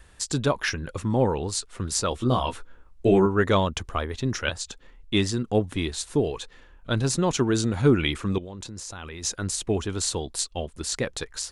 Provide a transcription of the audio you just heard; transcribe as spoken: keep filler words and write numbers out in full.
Deduction of morals from self-love or a regard to private interest is an obvious thought, and has not arisen wholly from the wanton sallies and sportive assaults of the skeptics.